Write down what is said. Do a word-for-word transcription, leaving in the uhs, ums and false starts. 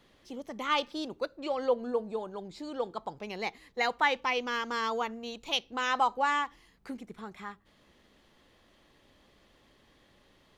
คิดว่าจะได้พี่หนูก็โยนลงลงโยนลงชื่อลงกระป๋องไปงั้นแหละแล้วไปไปมามาวันนี้เทคมาบอกว่าคุณกิติพรคะ